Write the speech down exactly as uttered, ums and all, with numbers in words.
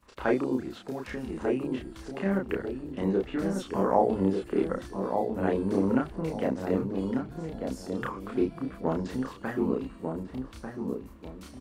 title, his fortune, his age, his character, and his appearance are all in his favor. And I know nothing against him, nothing against him. Stark Fate runs his family, runs his family.